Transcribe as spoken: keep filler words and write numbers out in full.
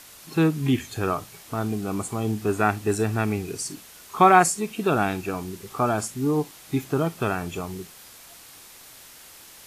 لیفت تراک. من نمیدونم مثلا این به ذهن به ذهنم این رسید. کار اصلی کی داره انجام میده؟ کار اصلی رو لیفت تراک داره انجام میده.